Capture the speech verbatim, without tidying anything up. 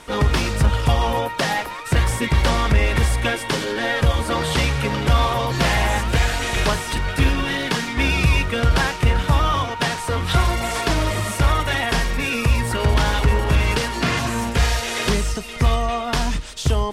No need to hold back. Sexy for me, discuss stilettos on shaking all that. What you doing to me, girl? I can't hold back. Some hot stuff is all that I need, so I'll be waiting with the floor. Show